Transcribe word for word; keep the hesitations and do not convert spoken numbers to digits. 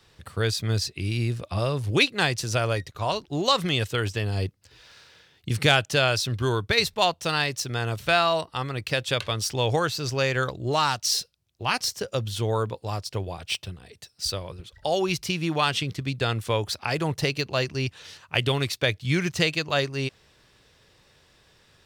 Christmas Eve of weeknights, as I like to call it. Love me a Thursday night. You've got uh, some Brewer baseball tonight, some N F L. I'm going to catch up on slow horses later. Lots, lots to absorb, lots to watch tonight. So there's always T V watching to be done, folks. I don't take it lightly. I don't expect you to take it lightly.